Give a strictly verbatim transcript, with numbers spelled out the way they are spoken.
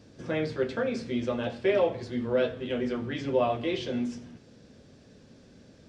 Claims for attorney's fees on that fail because we've read, you know, these are reasonable allegations.